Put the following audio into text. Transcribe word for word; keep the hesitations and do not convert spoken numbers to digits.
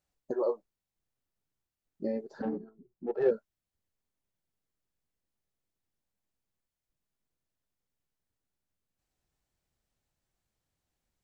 حلو قوي. يعني بتخلي مبهرة.